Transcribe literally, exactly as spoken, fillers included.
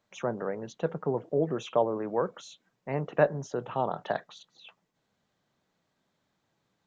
rendering is typical of older scholarly works and Tibetan sadhana texts.